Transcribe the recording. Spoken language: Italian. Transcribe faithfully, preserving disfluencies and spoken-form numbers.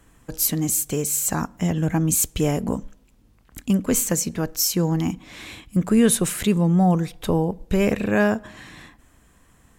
situazione stessa, e allora mi spiego. In questa situazione in cui io soffrivo molto per